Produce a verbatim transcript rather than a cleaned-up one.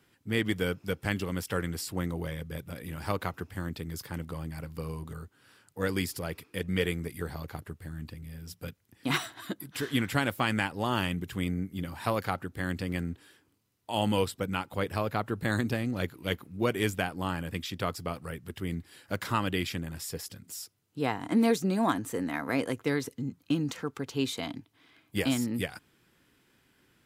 maybe the, the pendulum is starting to swing away a bit. You know, helicopter parenting is kind of going out of vogue, or or at least like admitting that you're helicopter parenting is. But, yeah. you know, trying to find that line between, you know, helicopter parenting and almost but not quite helicopter parenting. Like, like what is that line? I think she talks about, right, between accommodation and assistance. Yeah, and there's nuance in there, right? Like there's interpretation. Yes, in, yeah.